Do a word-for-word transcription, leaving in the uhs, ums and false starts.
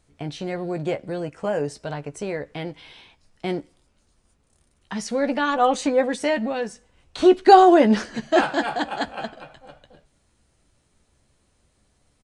and she never would get really close, but I could see her. And, and I swear to God, all she ever said was, keep going.